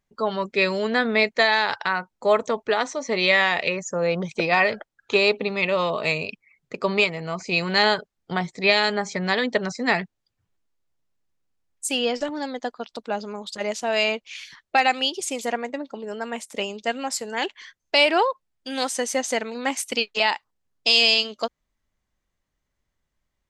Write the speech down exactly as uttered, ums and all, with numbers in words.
Como que una meta a corto plazo sería eso, de investigar qué primero eh, te conviene, ¿no? Si una maestría nacional o internacional. Sí, esa es una meta a corto plazo. Me gustaría saber, para mí, sinceramente, me conviene una maestría internacional, pero no sé si hacer mi maestría en